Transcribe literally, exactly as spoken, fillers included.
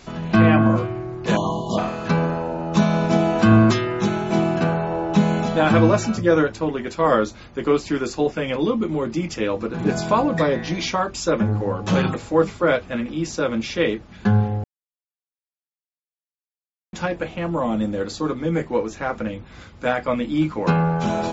hammer down loud. Now, I have a lesson together at Totally Guitars that goes through this whole thing in a little bit more detail, but it's followed by a G sharp seven chord played at the fourth fret and an E seven shape. Type a hammer-on in there to sort of mimic what was happening back on the E chord.